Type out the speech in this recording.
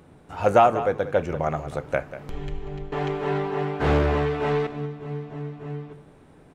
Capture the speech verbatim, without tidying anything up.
हजार रुपए तक का जुर्माना हो सकता है।